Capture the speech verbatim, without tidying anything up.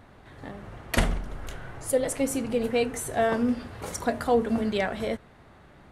Um, so let's go see the guinea pigs. Um, it's quite cold and windy out here.